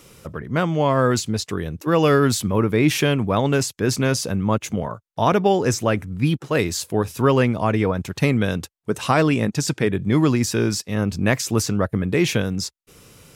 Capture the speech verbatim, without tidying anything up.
celebrity memoirs, mystery and thrillers, motivation, wellness, business, and much more. Audible is like the place for thrilling audio entertainment with highly anticipated new releases and next listen recommendations.